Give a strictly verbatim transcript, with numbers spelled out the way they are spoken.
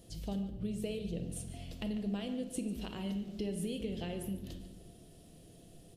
von Resalience, einem gemeinnützigen Verein, der Segelreisen